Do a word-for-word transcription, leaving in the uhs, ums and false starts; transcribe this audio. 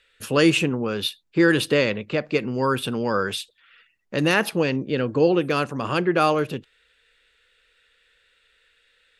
Inflation was here to stay, and it kept getting worse and worse. And that's when, you know, gold had gone from one hundred dollars to